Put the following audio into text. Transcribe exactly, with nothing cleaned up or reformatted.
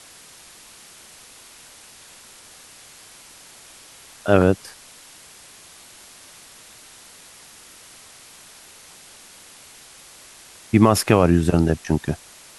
Evet. Bir maske var üzerinde hep çünkü.